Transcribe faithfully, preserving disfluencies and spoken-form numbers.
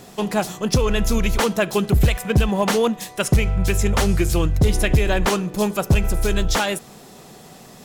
Und schon nennst du dich Untergrund, du flexst mit nem Hormon, das klingt ein bisschen ungesund. Ich zeig dir deinen wunden Punkt, was bringst du für nen Scheiß?